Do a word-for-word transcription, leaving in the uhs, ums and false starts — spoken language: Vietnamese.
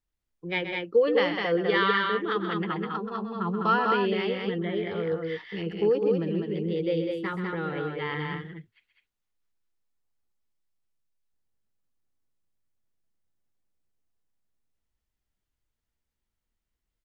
ngày ngày cuối là tự do đúng không, mình không không không không có đi ấy, mình đi ừ, ngày cuối thì mình quyết định vậy đi, xong rồi là